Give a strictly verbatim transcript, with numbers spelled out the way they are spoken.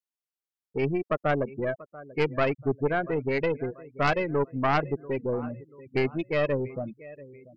ਇਹੀ ਪਤਾ ਲੱਗਿਆ ਕਿ ਬਾਈ ਗੁੱਜਰਾਂ ਦੇ ਵਿਹੜੇ ਦੇ ਸਾਰੇ ਲੋਕ ਮਾਰ ਦਿੱਤੇ ਗਏ ਨੇ। ਬੇਜੀ ਕਹਿ ਰਹੇ ਸਨ।